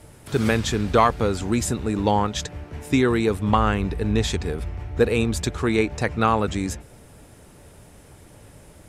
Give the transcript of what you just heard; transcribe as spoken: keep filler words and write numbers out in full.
To mention DARPA's recently launched Theory of Mind initiative that aims to create technologies